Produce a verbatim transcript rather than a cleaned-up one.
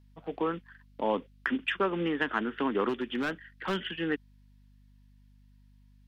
혹은 어, 추가 금리 인상 가능성을 열어두지만 현 수준의